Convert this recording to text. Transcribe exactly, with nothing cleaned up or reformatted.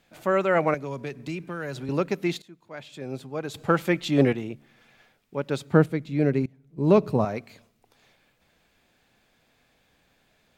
Further, I want to go a bit deeper as we look at these two questions. What is perfect unity? What does perfect unity look like?